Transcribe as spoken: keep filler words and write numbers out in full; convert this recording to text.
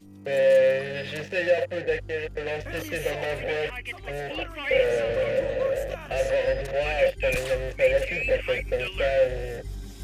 Euh, j'essaie un peu d'acquérir dans ma boîte pour euh, avoir droit à faire une manipulation, ça fait comme ça.